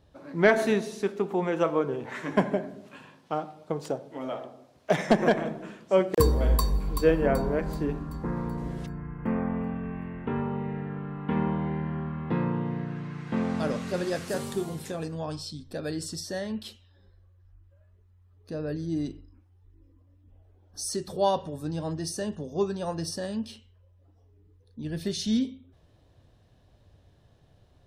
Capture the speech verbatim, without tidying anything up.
Merci surtout pour mes abonnés. Hein, comme ça. Voilà. Ok, ouais. Génial, merci. Alors, cavalier A quatre, que vont faire les noirs ici? Cavalier C cinq. Cavalier C trois pour venir en D cinq, pour revenir en D cinq. Il réfléchit.